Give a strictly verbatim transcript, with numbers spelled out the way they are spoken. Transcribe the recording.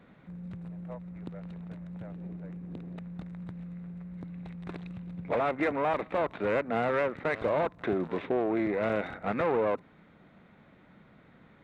and talk to you about this thing in Southeast Asia. Well, I've given a lot of thought to that, and I rather think I ought to before we, uh, I know we ought